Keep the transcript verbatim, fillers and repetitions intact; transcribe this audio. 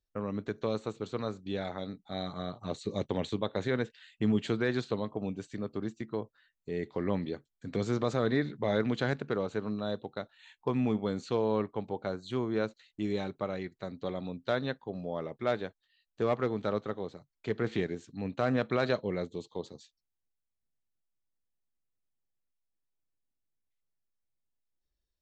Normalmente todas estas personas viajan a, a- a su- a tomar sus vacaciones y muchos de ellos toman como un destino turístico eh, Colombia. Entonces vas a venir, va a haber mucha gente, pero va a ser una época con muy buen sol, con pocas lluvias, ideal para ir tanto a la montaña como a la playa. Te voy a preguntar otra cosa. ¿Qué prefieres, montaña, playa o las dos cosas?